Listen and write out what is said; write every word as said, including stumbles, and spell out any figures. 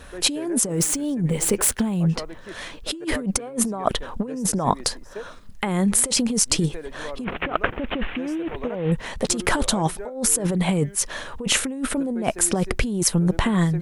Chienzo, seeing this, exclaimed, "He who dares not wins not." And, setting his teeth, he struck such a furious blow that he cut off all seven heads, which flew from the necks like peas from the pan.